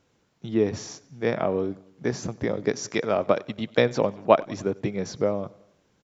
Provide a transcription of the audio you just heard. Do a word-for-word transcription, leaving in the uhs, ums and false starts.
yes then I will that's something I'll get scared lah but it depends on what is the thing as well